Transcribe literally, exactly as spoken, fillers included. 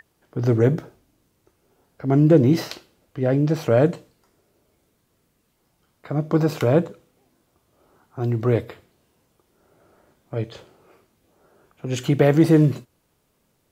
with the rib. Come underneath, behind the thread, come up with the thread, and you break. Right, so just keep everything